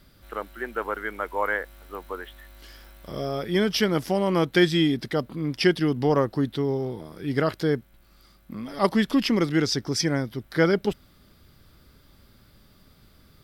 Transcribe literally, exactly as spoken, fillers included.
трамплин да вървим нагоре за в бъдеще. А, иначе на фона на тези така четири отбора, които играхте, ако изключим, разбира се, класирането, къде по